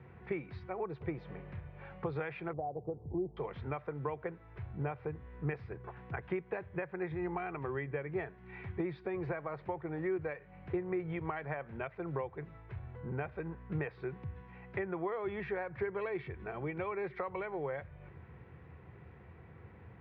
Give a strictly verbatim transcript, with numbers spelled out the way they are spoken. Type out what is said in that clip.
Peace. Now, what does peace mean? Possession of adequate resource. Nothing broken, nothing missing. Now, keep that definition in your mind. I'm going to read that again. These things have I spoken to you, that in me you might have nothing broken, nothing missing. In the world you shall have tribulation. Now, we know there's trouble everywhere.